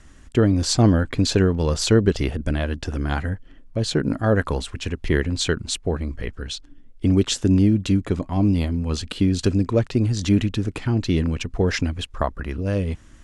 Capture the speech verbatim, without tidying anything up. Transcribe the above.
During the summer, considerable acerbity had been added to the matter by certain articles which had appeared in certain sporting papers, in which the new Duke of Omnium was accused of neglecting his duty to the county in which a portion of his property lay,